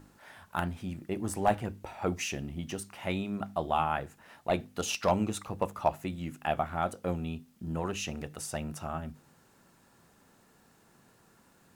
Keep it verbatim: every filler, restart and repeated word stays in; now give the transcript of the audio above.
And he, it was like a potion. He just came alive, like the strongest cup of coffee you've ever had, only nourishing at the same time.